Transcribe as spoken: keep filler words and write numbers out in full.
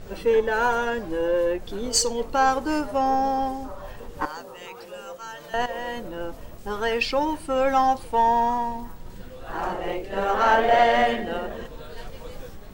fait l'âne qui sont par devant, avec leur haleine réchauffe l'enfant, avec leur haleine